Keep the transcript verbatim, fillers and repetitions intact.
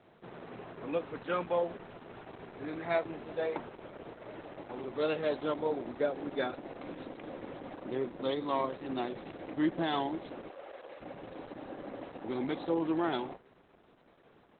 I looked for Jumbo. It didn't happen today. I would have rather had Jumbo, but we got what we got. They're very large and nice. Three pounds. We're going to mix those around.